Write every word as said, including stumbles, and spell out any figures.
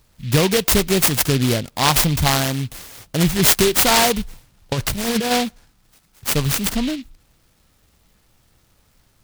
Go get tickets. It's going to be an awesome time. And if you're stateside or Canada, Silverstone's coming?